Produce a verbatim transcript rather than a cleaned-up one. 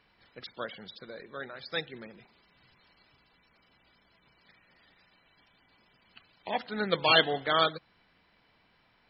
expressions today. Very nice. Thank you, Mandy. Often in the Bible, God